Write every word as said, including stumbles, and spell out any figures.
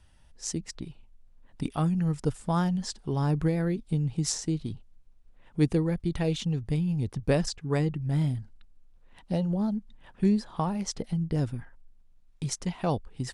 sixty. The owner of the finest library in his city, with the reputation of being its best-read man, and one whose highest endeavor is to help his